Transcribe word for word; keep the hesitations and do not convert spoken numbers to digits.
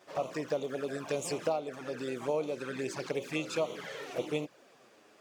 partita a livello di intensità, a livello di voglia, a livello di sacrificio e quindi